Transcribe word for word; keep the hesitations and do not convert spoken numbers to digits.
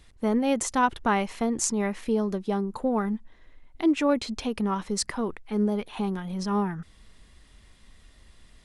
Then they had stopped by a fence near a field of young corn, and George had taken off his coat and let it hang on his arm.